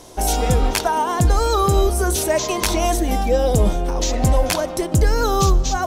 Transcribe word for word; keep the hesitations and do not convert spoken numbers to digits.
I swear if I lose a second chance with you, I wouldn't know what to do. I